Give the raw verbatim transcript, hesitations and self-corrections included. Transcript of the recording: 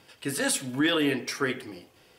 because this really intrigued me.